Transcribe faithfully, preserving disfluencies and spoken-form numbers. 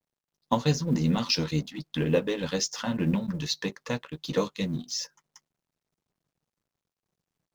En raison des marges réduites, le label restreint le nombre de spectacles qu'il organise.